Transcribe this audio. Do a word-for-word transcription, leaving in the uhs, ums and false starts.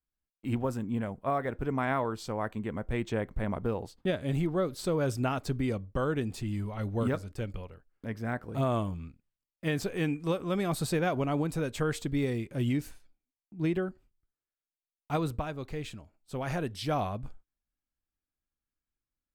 he wasn't, you know, oh, I got to put in my hours so I can get my paycheck and pay my bills. Yeah, and he wrote, so as not to be a burden to you, I work yep. as a tent builder. Exactly. Um, and so, and l- let me also say that when I went to that church to be a, a youth leader, I was bivocational. So I had a job